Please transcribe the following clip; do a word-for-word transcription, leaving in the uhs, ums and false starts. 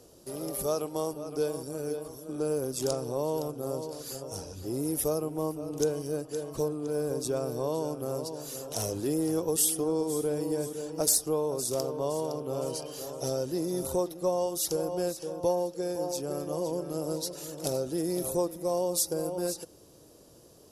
علی فرمانده کل جهان است، علی فرمانده کل جهان است، علی اسطوره عصر و زمان است، علی خود قاسم باغ جنان است، علی خود قاسم